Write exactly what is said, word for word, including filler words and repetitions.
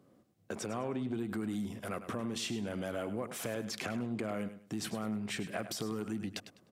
It's an oldie but a goodie, and I promise you, no matter what fads come and go, this one should absolutely be t-